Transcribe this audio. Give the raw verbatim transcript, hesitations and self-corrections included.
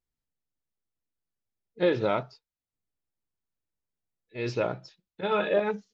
Exato, exato. É, é.